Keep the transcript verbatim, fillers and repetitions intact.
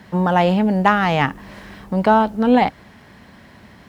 ทำอะไรให้มันได้อ่ะมันก็นั่นแหละ